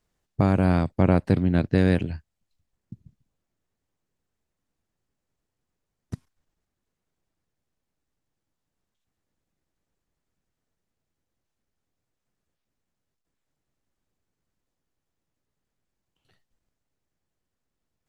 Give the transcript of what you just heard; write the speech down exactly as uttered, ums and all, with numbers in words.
para, para terminar de verla.